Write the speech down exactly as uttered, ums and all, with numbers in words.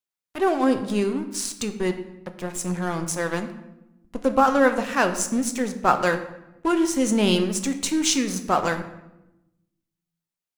I don't want you, stupid," addressing her own servant, "but the butler of the house, Mister's butler. What is his name? Mister Two-Shoes' butler."